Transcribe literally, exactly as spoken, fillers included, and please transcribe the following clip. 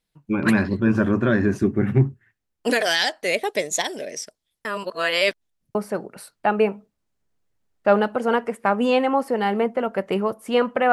Me, me hace pensarlo otra vez, es súper. ¿Verdad? Te deja pensando eso. Amores seguros también. O sea, una persona que está bien emocionalmente, lo que te dijo, siempre